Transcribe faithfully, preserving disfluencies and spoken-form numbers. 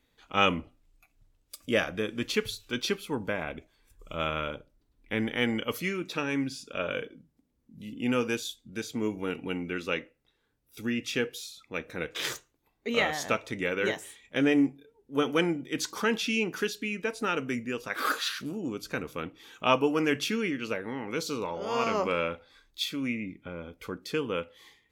Um, yeah, the the chips the chips were bad, uh, and and a few times, uh, you, you know this this move when when there's like three chips like kind of yeah. uh, stuck together, yes. and then when when it's crunchy and crispy, that's not a big deal. It's like ooh, it's kind of fun. Uh, but when they're chewy, you're just like, mm, this is a lot oh. of uh, chewy uh, tortilla.